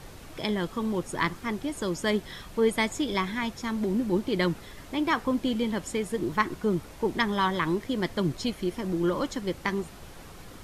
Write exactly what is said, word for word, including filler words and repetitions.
L không một dự án Phan Thiết Dầu Giây với giá trị là hai trăm bốn mươi tư tỷ đồng. Lãnh đạo công ty liên hợp xây dựng Vạn Cường cũng đang lo lắng khi mà tổng chi phí phải bù lỗ cho việc tăng